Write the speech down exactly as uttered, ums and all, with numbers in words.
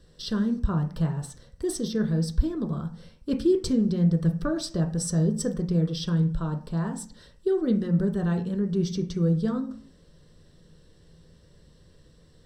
Shine Podcast. This is your host, Pamela. If you tuned into the first episodes of the Dare to Shine podcast, you'll remember that I introduced you to a young